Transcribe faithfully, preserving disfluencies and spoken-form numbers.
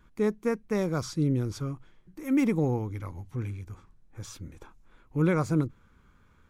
떼떼떼가 쓰이면서 때밀이곡이라고 불리기도 했습니다. 원래 가사는